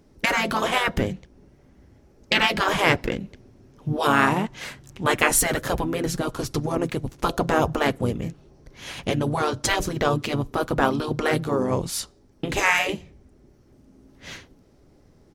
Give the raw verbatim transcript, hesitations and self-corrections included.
It ain't gonna happen. It ain't gonna happen. Why? Like I said a couple minutes ago, because the world don't give a fuck about black women. And the world definitely don't give a fuck about little black girls. Okay?